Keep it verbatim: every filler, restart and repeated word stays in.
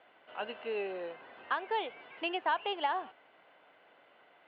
அதுக்கு அங்கிள், நீங்க சாப்பிட்டீங்களா?